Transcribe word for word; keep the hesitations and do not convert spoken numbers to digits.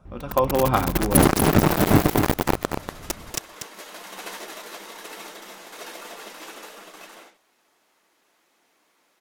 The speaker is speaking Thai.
แล้วถ้าเขาโทรหากูอะ